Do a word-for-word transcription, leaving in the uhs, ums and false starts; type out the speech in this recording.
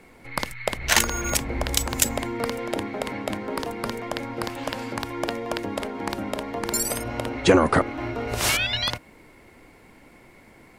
General Car-